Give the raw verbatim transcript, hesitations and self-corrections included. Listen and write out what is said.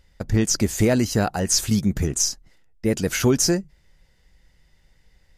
Pilz gefährlicher als Fliegenpilz? Detlef Schulze,